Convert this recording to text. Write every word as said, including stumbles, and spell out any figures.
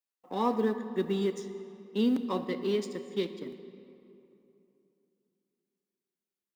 ôfdrukgebiet yn op de earste fjirtjin.